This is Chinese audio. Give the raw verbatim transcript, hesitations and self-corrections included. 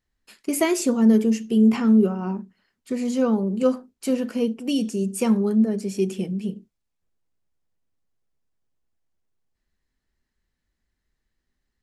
第三喜欢的就是冰汤圆儿，就是这种又就是可以立即降温的这些甜品。